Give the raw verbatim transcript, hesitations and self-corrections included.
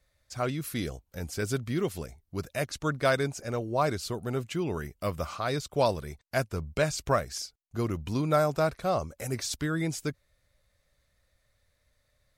It's how you feel and says it beautifully with expert guidance and a wide assortment of jewelry of the highest quality at the best price. Go to Blue Nile dot com and experience the